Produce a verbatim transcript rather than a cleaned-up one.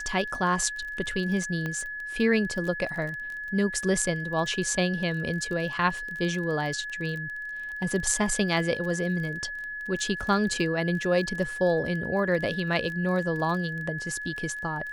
tight clasped between his knees, fearing to look at her. Nooks listened while she sang him into a half-visualized dream, as obsessing as it was imminent, which he clung to and enjoyed to the full in order that he might ignore the longing than to speak his thought.